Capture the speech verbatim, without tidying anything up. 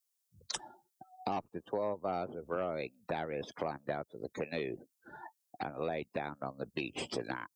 After twelve hours of rowing, Darius climbed out of the canoe and laid down on the beach to nap.